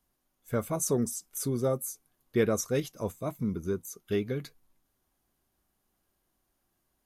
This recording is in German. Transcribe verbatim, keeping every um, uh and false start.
Verfassungszusatz, der das Recht auf Waffenbesitz regelt.